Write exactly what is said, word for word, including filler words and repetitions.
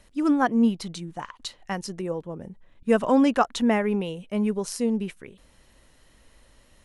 "You will not need to do that," answered the old woman. "You have only got to marry me, and you will soon be free."